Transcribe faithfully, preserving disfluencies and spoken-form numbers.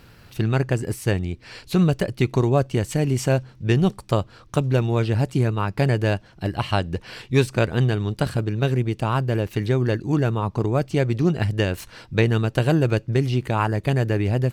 في المركز الثاني، ثم تأتي كرواتيا ثالثة بنقطة قبل مواجهتها مع كندا الأحد. يذكر أن المنتخب المغربي تعادل في الجولة الأولى مع كرواتيا بدون أهداف، بينما تغلبت بلجيكا على كندا بهدف